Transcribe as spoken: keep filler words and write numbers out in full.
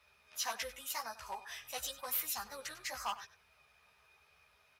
乔治低下了头，在经过思想斗争之后，